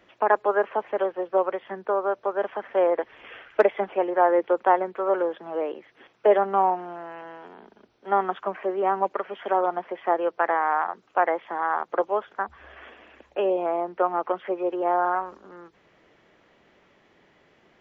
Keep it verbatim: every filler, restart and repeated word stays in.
para poder facer os desdobres en todo e poder facer presencialidade total en todos os niveis, pero non non nos concedían o profesorado necesario para para esa proposta. Eh, entón a Consellería